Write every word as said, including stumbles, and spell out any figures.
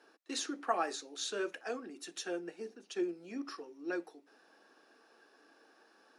This reprisal served only to turn the hitherto neutral local